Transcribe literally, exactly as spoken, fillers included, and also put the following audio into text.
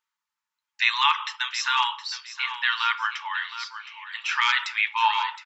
They locked themselves in their laboratories and tried to evolve